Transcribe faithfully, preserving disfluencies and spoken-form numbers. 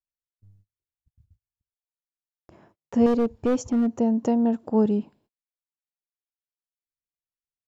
терри песня на тнт меркурий